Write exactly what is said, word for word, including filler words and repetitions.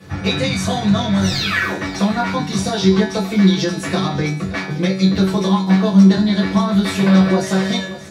Étais son nom. Ton apprentissage est bientôt fini, jeune scarabée. Mais il te faudra encore une dernière épreuve sur la voie sacrée.